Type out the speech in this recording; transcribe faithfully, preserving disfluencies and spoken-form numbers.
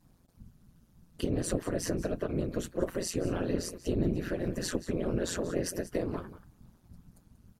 Quienes ofrecen tratamientos profesionales tienen diferentes opiniones sobre este tema.